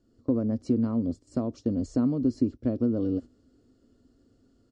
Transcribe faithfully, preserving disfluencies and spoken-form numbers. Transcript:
Njihova nacionalnost saopšteno je samo da su ih pregledali.